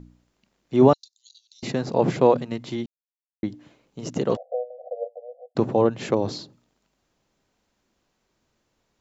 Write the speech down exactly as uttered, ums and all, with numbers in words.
We want to grow our nation's offshore energy instead of to foreign shores.